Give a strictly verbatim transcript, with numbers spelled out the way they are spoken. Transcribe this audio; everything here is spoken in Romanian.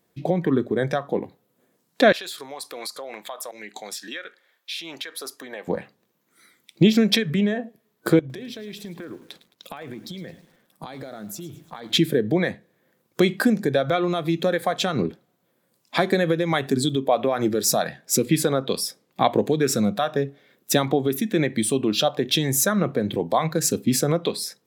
conturile curente acolo. Te așezi frumos pe un scaun în fața unui consilier și începi să spui nevoia. Nici nu începi bine că deja ești întrerupt. Ai vechime? Ai garanții? Ai cifre bune? Păi când? Că de-abia luna viitoare faci anul. Hai că ne vedem mai târziu după a doua aniversare. Să fii sănătos. Apropo de sănătate, ți-am povestit în episodul șapte ce înseamnă pentru o bancă să fii sănătos.